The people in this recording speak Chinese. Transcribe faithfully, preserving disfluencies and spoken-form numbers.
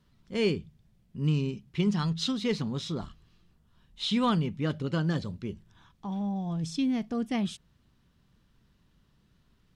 哎，你平常吃些什么事啊？希望你不要得到那种病。哦，现在都在